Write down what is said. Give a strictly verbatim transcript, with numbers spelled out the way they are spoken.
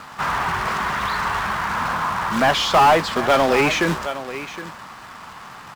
Mesh sides for ventilation. ventilation.